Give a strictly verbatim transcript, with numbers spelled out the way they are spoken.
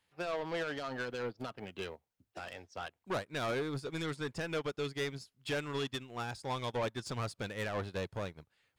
Well, when we were younger, there was nothing to do uh, inside. Right. No, it was. I mean, there was Nintendo, but those games generally didn't last long. Although I did somehow spend eight hours a day playing them.